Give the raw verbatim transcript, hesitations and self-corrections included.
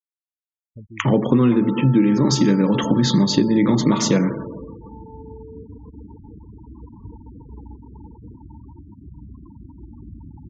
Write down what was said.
En reprenant les habitudes de l'aisance, il avait retrouvé son ancienne élégance martiale.